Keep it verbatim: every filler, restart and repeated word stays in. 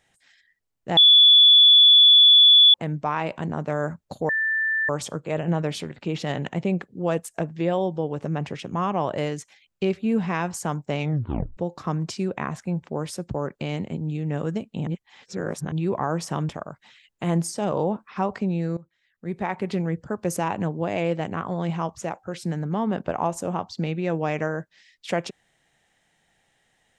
that and buy another course or get another certification. I think what's available with a mentorship model is if you have something people come to you asking for support in, and you know the answer is not, you are some mentor. And so how can you repackage and repurpose that in a way that not only helps that person in the moment, but also helps maybe a wider stretch